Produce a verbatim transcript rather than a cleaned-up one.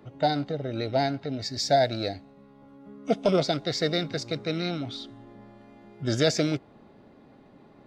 importante, relevante, necesaria, pues por los antecedentes que tenemos. Desde hace mucho